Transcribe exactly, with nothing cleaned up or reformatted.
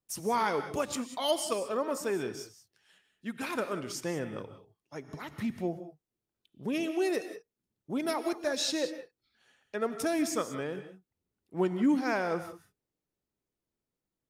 It's wild. But you also, and I'm going to say this, you got to understand, though, like black people, we ain't with it. We not with that shit. And I'm telling you something, man. When you have